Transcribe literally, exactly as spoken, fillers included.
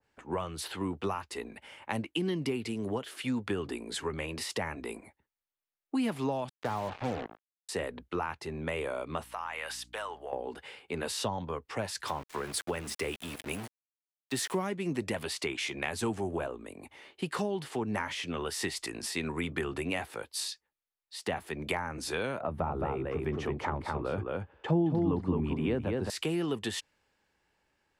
runs through Blatten and inundating what few buildings remained standing. "We have lost our home," said Blatten Mayor Matthias Bellwald in a somber press conference Wednesday evening. Describing the devastation as overwhelming, he called for national assistance in rebuilding efforts. Stefan Ganser, a Valais provincial councillor, told local media that the scale of destruction